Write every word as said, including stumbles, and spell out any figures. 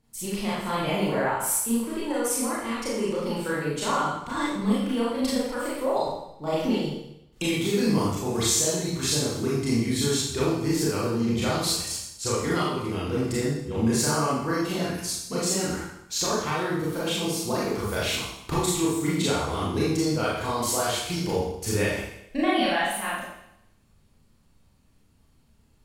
you can't find anywhere else, including those who aren't actively looking for a new job, but might be open to the perfect role, like me. In a given month, over seventy percent of LinkedIn users don't visit other leading job sites. So if you're not looking on LinkedIn, you'll miss out on great candidates, like Sandra. Start hiring professionals like a professional. Post your free job on linkedin.com slash people today. Many of us have